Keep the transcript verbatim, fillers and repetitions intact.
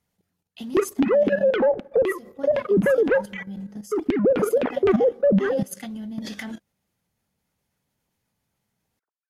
En este modelo se puede en ciertos momentos desembarcar varios cañones de campo.